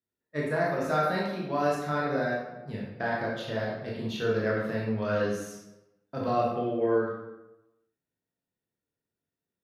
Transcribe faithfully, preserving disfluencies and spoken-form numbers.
Exactly, so I think he was kind of that, you know, backup check, making sure that everything was above board.